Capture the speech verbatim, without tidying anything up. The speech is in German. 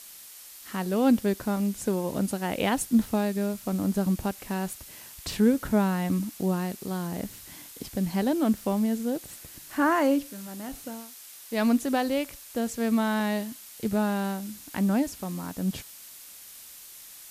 Hallo und willkommen zu unserer ersten Folge von unserem Podcast True Crime Wildlife. Ich bin Helen und vor mir sitzt... Hi, ich bin Vanessa. Wir haben uns überlegt, dass wir mal über ein neues Format im